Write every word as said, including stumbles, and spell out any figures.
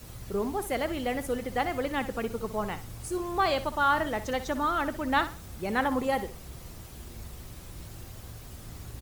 ரொம்ப செலவு இல்லைன்னு சொல்லிட்டு தானே வெளிநாட்டு படிப்புக்கு போனேன். சும்மா எப்ப பாரு லட்ச லட்சமா அனுப்புனா என்னால முடியாது.